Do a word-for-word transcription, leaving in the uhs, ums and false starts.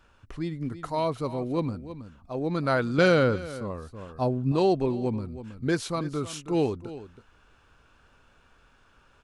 pleading the cause of a woman, a woman I love, or a noble woman, misunderstood.